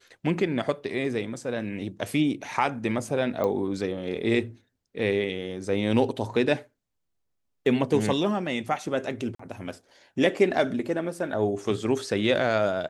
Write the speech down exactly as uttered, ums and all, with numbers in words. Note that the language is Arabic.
ممكن نحط ايه زي مثلا يبقى في حد مثلا او زي ايه, إيه زي نقطة كده، اما توصل مم. لها ما ينفعش بقى تأجل بعدها مثلا. لكن قبل كده مثلا او في ظروف سيئة